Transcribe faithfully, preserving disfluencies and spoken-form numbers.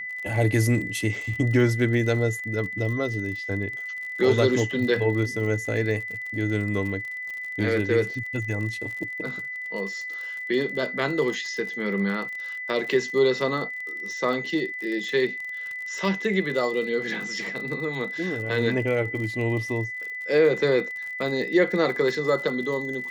herkesin şey göz bebeği demez den denmez de işte, hani, Gözler odak noktasında üstünde. oluyorsun vs. göz önünde olmak. Göz Evet, bebeği evet. biraz yanlış oldu. Olsun. Benim ben ben de hoş hissetmiyorum ya. Herkes böyle sana sanki, eee, şey, sahte gibi davranıyor birazcık, anladın mı? Değil mi? Yani Hani ne kadar arkadaşın olursa olsun. Evet, evet. Hani yakın arkadaşın zaten bir doğum günü